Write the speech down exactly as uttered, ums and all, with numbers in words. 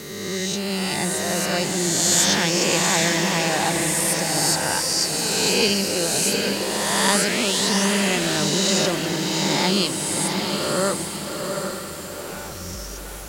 as, as like trying to get higher and higher up in the system. As opposed to, no, no, no, no, we just don't need